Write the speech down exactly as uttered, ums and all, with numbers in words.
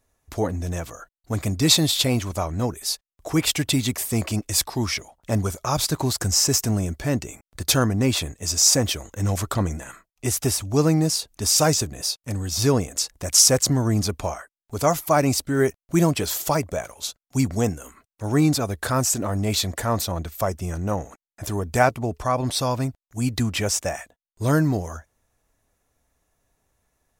important than ever. When conditions change without notice, quick strategic thinking is crucial. And with obstacles consistently impending, determination is essential in overcoming them. It's this willingness, decisiveness, and resilience that sets Marines apart. With our fighting spirit, we don't just fight battles, we win them. Marines are the constant our nation counts on to fight the unknown. And through adaptable problem solving, we do just that. Learn more